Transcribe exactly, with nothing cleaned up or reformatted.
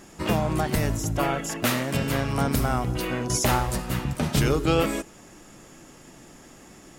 Oh, my head starts spinning and my mouth turns sour. Sugar.